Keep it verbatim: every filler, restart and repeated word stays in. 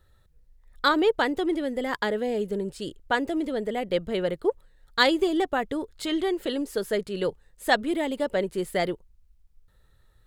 ఆమె పంతొమ్మిది వందల అరవై ఐదు నుంచి పంతొమ్మిది వందల డబ్బై వరకు ఐదేళ్ల పాటు చిల్డ్రన్ ఫిల్మ్ సొసైటీలో సభ్యురాలిగా పనిచేశారు.